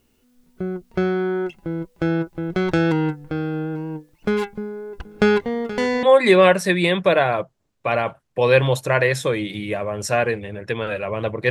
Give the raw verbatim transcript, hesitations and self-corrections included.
¿Cómo llevarse bien para, para poder mostrar eso y, y avanzar en, en el tema de la banda? Porque